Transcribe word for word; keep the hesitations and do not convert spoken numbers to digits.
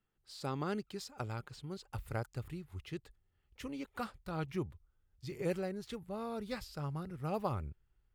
سامان کس علاقس منٛز افراتفری وچھِتھ چھنہٕ یہ کانٛہہ تعجب ز اییر لاینز چھ واریاہ سامان راوان۔